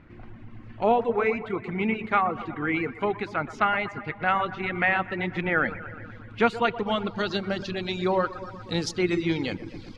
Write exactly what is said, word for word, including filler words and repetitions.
all the way to a community college degree and focus on science and technology and math and engineering, just like the one the President mentioned in New York in his State of the Union.